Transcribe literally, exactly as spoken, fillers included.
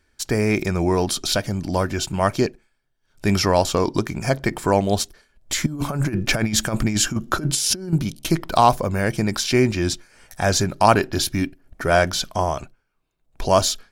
stay in the world's second largest market. Things are also looking hectic for almost two hundred Chinese companies who could soon be kicked off American exchanges as an audit dispute drags on. Plus,